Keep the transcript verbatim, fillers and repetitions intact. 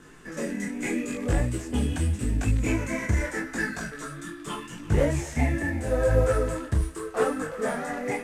Yes, you know I'm crying.